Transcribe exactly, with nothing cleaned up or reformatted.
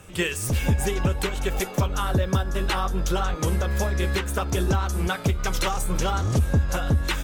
Sie wird durchgefickt von allem an den Abend lang und an vollgewichst abgeladen, nackig am Straßenrand.